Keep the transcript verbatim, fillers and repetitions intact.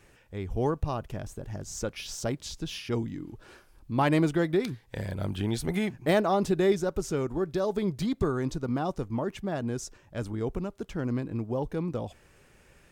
a horror podcast that has such sights to show you. My name is Greg D. And I'm Genius McGee. And on today's episode, we're delving deeper into the mouth of March Madness as we open up the tournament and welcome the